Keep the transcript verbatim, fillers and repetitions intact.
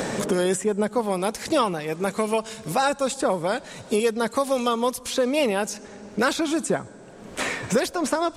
które jest jednakowo natchnione, jednakowo wartościowe i jednakowo ma moc przemieniać nasze życia. Zresztą sama